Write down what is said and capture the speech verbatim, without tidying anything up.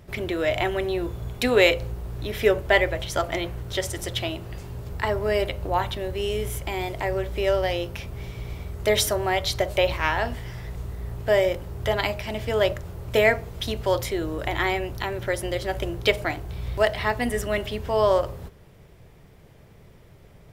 can do it, and when you do it, you feel better about yourself, and it just, it's a chain. I would watch movies and I would feel like there's so much that they have, but then I kind of feel like they're people too, and I'm, I'm a person, there's nothing different. What happens is when people